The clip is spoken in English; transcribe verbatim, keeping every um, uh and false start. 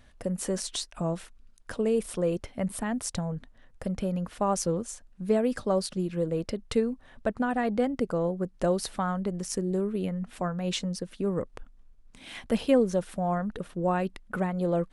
consists of clay slate and sandstone, containing fossils very closely related to, but not identical with those found in the Silurian formations of Europe. The hills are formed of white granular